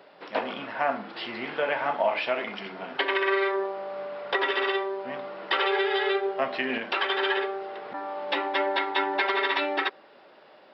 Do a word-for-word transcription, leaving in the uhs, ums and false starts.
یعنی این هم تریل داره هم آرشه رو اینجوری داره، هم تریل